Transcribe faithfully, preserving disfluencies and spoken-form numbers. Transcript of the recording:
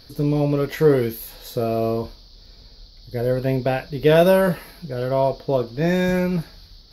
The moment of truth. So got everything back together, got it all plugged in.